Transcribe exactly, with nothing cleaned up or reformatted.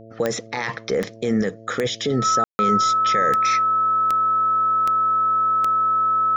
was active in the Christian Science Church.